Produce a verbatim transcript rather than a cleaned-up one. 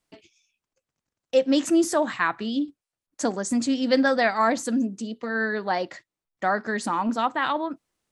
it makes me so happy to listen to, even though there are some deeper, like darker songs off that album.